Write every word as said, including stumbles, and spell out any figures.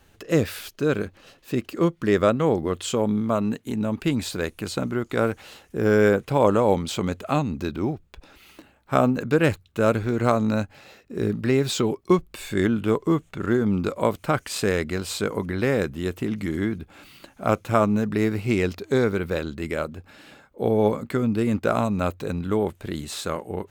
efter fick uppleva något som man inom pingstväckelsen brukar eh, tala om som ett andedop. Han berättar hur han eh, blev så uppfylld och upprymd av tacksägelse och glädje till Gud att han blev helt överväldigad och kunde inte annat än lovprisa och